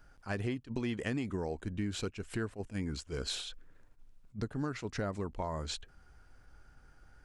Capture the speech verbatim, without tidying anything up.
I'd hate to believe any girl could do such a fearful thing as this." The commercial traveler paused.